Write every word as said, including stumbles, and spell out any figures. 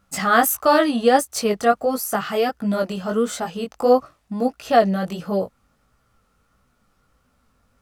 झाँसकर यस क्षेत्रको सहायक नदीहरू सहितको मुख्य नदी हो।